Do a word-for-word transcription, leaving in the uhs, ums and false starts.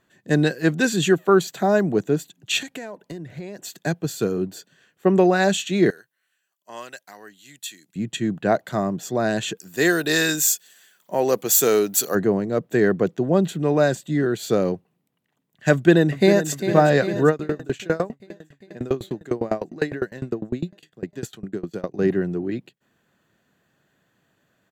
And if this is your first time with us, check out enhanced episodes from the last year on our YouTube, youtube.com slash there it is. All episodes are going up there, but the ones from the last year or so have been enhanced, been enhanced by a brother of the show, and those will go out later in the week, like this one goes out later in the week.